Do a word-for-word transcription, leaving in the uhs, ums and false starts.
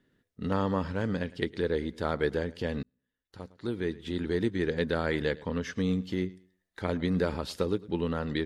Namahrem erkeklere hitap ederken tatlı ve cilveli bir eda ile konuşmayın ki kalbinde hastalık bulunan bir